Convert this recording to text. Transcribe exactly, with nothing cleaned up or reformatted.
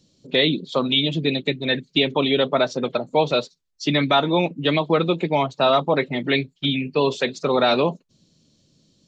Ok, son niños y tienen que tener tiempo libre para hacer otras cosas. Sin embargo, yo me acuerdo que cuando estaba, por ejemplo, en quinto o sexto grado,